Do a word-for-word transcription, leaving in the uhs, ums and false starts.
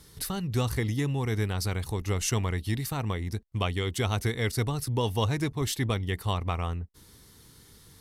لطفاً داخلی مورد نظر خود را شماره گیری فرمایید و یا جهت ارتباط با واحد پشتیبانی کاربران